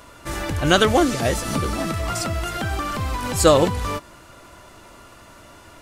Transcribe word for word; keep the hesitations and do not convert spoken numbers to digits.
Another one, guys. Another one. Awesome. So,